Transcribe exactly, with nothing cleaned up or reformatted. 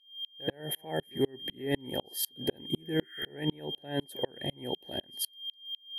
There are far fewer biennials than either perennial plants or annual plants.